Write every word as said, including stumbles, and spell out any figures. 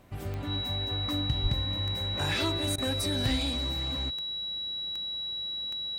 I hope it's not too late.